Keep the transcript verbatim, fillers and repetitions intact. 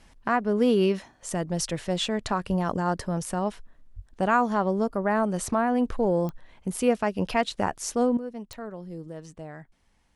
"I believe," said Mister Fisher, talking out loud to himself, "that I'll have a look around the Smiling Pool and see if I can catch that slow-moving turtle who lives there."